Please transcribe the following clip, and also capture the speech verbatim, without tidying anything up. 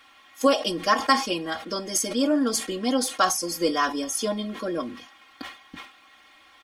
Fue en Cartagena donde se dieron los primeros pasos de la aviación en Colombia.